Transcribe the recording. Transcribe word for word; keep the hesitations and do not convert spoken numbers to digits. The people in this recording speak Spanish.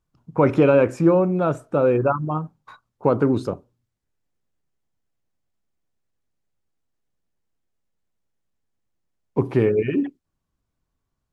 Cualquiera de acción hasta de drama. ¿Cuál te gusta? Ok.